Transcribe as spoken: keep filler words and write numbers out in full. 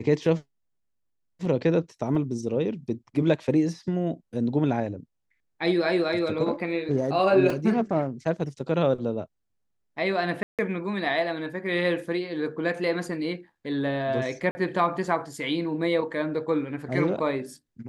كانت شفره كده بتتعمل بالزراير، بتجيب لك فريق اسمه نجوم العالم. ايوه ايوه ايوه اللي هو تفتكرها؟ كان ال... هي اه هي اللي... قديمه، فمش عارف هتفتكرها ولا لا. ايوه انا فاكر نجوم العالم، انا فاكر هي الفريق اللي كلها تلاقي مثلا ايه ال- بص، الكارت بتاعه تسعة وتسعين و100 والكلام ده كله، انا فاكرهم ايوه، كويس.